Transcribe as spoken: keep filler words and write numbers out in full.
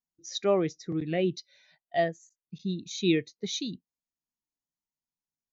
stories to relate as he sheared the sheep.